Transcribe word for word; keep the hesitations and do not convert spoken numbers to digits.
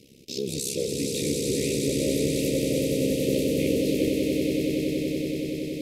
There's a seventy-two green.